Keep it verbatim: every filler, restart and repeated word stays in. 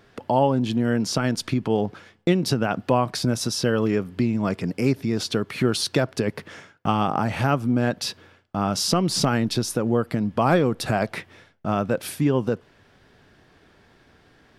all engineering and science people into that box necessarily of being like an atheist or pure skeptic. Uh, I have met uh, some scientists that work in biotech uh, that feel that